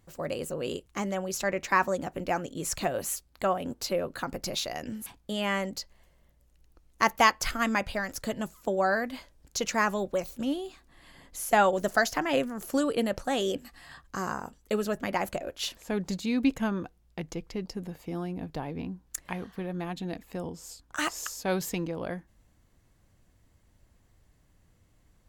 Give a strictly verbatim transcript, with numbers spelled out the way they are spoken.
four days a week. And then we started traveling up and down the East Coast, going to competitions. And at that time, my parents couldn't afford to travel with me. So the first time I ever flew in a plane, uh, it was with my dive coach. So did you become addicted to the feeling of diving? I would imagine it feels I, so singular.